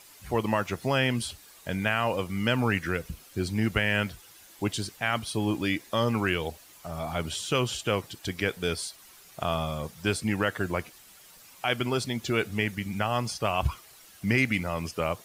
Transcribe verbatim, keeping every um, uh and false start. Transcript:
for the March of Flames, and now of Memory Drip, his new band, which is absolutely unreal. Uh, I was so stoked to get this uh, this new record. Like, I've been listening to it maybe nonstop, maybe nonstop